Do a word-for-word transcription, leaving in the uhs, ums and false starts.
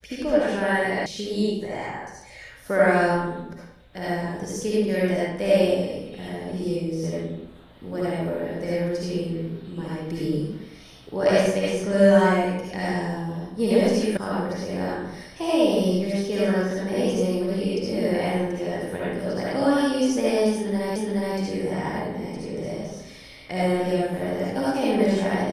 People are trying to achieve that from uh, the skincare that they uh, use and whatever their routine might be. Well, it's basically like, uh, you know, two conversation. Hey, your skin looks amazing, what do you do? And the other friend goes like, oh, I use this, and then I, and then I do that, and I do this. And the other friend is like, okay, I'm going to try it.